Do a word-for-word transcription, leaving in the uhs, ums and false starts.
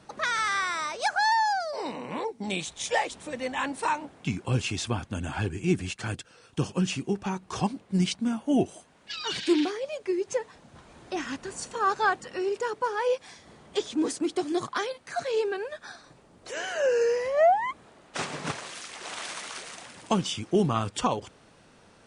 Opa, juhu! Hm, nicht schlecht für den Anfang. Die Olchis warten eine halbe Ewigkeit, doch Olchi-Opa kommt nicht mehr hoch. Ach du meine Güte, er hat das Fahrradöl dabei. Ich muss mich doch noch eincremen. Olchi-Oma taucht